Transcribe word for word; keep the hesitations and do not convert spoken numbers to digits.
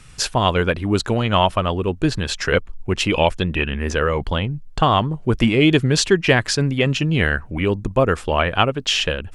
his father that he was going off on a little business trip, which he often did in his aeroplane. Tom, with the aid of Mister Jackson the engineer, wheeled the Butterfly out of its shed.